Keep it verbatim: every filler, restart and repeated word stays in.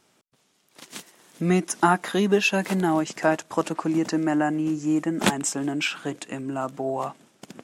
Mit akribischer Genauigkeit protokollierte Melanie jeden einzelnen Schritt im Labor.